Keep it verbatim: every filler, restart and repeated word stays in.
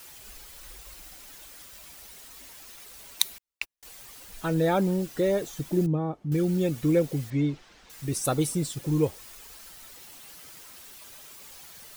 Aneanu ke sukulu ma meumien dolen ku vie be sabe sin sukulu lo.